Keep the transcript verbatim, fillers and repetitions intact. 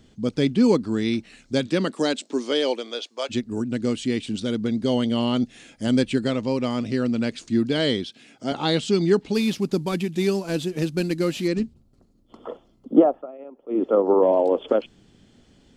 But they do agree that Democrats prevailed in this budget negotiations that have been going on and that you're going to vote on here in the next few days. Uh, I assume you're pleased with the budget deal as it has been negotiated? Yes, I am pleased overall, especially